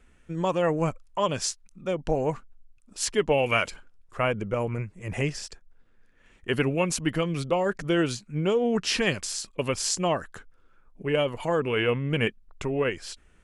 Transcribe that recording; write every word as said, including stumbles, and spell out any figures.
Mother were honest, though poor. Skip all that, cried the bellman in haste. If it once becomes dark, there's no chance of a snark. We have hardly a minute to waste.